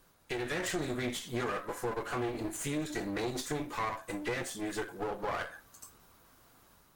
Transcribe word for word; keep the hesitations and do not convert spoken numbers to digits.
It eventually reached Europe before becoming infused in mainstream pop and dance music worldwide.